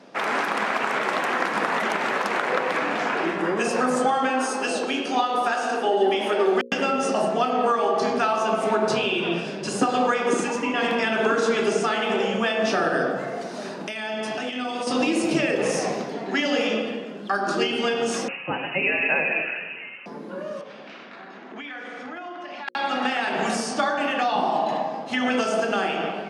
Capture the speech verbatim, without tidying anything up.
This performance, this week-long festival will be for the Rhythms of One World two thousand fourteen to celebrate the sixty-ninth anniversary of the signing of the U N Charter. And, uh, you know, so these kids really are Cleveland's. We are thrilled to have the man who started it all here with us tonight.